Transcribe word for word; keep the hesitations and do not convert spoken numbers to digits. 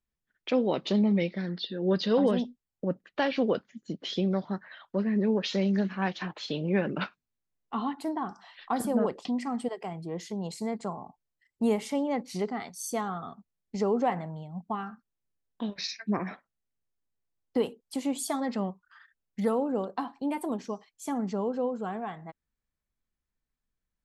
这我真的没感觉，我觉得我好像我，但是我自己听的话，我感觉我声音跟他还差挺远的，啊，真的，而且我真的。听上去的感觉是你是那种，你的声音的质感像柔软的棉花，哦，是吗？对，就是像那种柔柔啊，应该这么说，像柔柔软软的。